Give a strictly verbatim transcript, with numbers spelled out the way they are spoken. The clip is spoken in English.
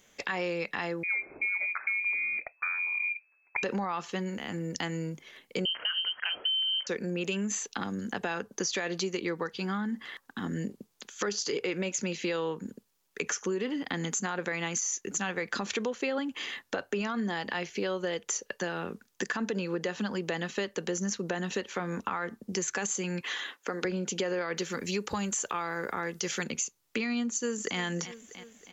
I I a bit more often and and in certain meetings um, about the strategy that you're working on. Um, first, it, it makes me feel excluded, and it's not a very nice, it's not a very comfortable feeling. But beyond that, I feel that the the company would definitely benefit, the business would benefit from our discussing, from bringing together our different viewpoints, our our different experiences, and